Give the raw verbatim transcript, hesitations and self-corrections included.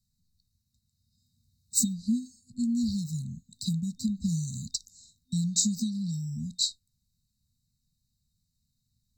For who in the heaven can be compared unto the Lord?